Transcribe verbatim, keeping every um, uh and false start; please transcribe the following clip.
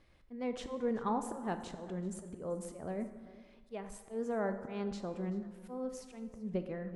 And their children also have children, said the old sailor. Yes, those are our grandchildren, full of strength and vigor.